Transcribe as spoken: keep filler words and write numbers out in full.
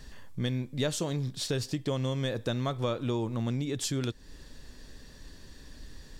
Men jeg så en statistik, der var noget med, at Danmark var, lå nummer niogtyve eller